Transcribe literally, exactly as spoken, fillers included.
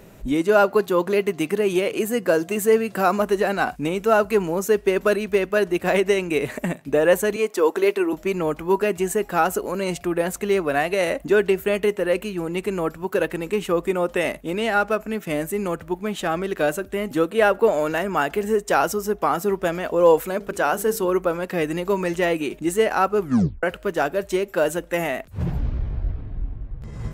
ये जो आपको चॉकलेट दिख रही है इसे गलती से भी खा मत जाना, नहीं तो आपके मुंह से पेपर ही पेपर दिखाई देंगे। दरअसल ये चॉकलेट रूपी नोटबुक है जिसे खास उन स्टूडेंट्स के लिए बनाया गया है जो डिफरेंट तरह की यूनिक नोटबुक रखने के शौकीन होते हैं। इन्हें आप अपनी फैंसी नोटबुक में शामिल कर सकते हैं जो कि आपको ऑनलाइन मार्केट से चार सौ से पाँच सौ रुपए में और ऑफलाइन पचास से सौ रुपए में खरीदने को मिल जाएगी, जिसे आप प्रोडक्ट पर जाकर चेक कर सकते हैं।